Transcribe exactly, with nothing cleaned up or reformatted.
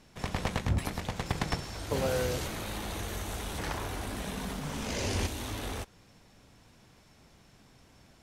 Hilarious.